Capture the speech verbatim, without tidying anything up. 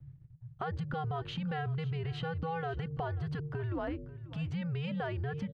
अज कामाक्षी मैम ने मेरे शा दौड़ा दे पंज चक्कर लवाए कि जे में लाइना च